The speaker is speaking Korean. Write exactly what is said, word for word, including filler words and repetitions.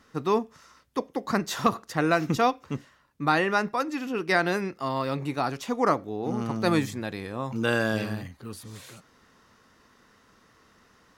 저도 똑똑한 척, 잘난 척, 말만 뻔지르르게 하는 어, 연기가 아주 최고라고 음. 덕담해 주신 날이에요. 네, 네. 그렇습니까?